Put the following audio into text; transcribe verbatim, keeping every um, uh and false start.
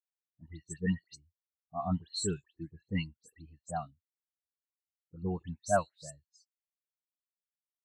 and his divinity are understood through the things that he has done. The Lord himself says,